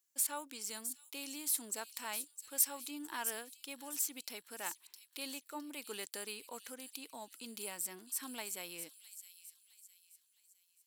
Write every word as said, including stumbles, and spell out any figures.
फोसाव बिजों टेली सुंजाबथाय फोसावदिं आरो cable सिबिथायफोरा telecom regulatory authority of इन्डियाजों सामलाय जायो।